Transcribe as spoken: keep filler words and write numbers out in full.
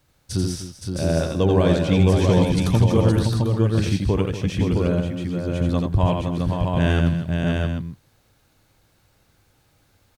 Uh, low-rise jeans, cum gutters, cum gutters. She put it. She, she put it. She was. She was on the pod. She was on the pod. Um, um,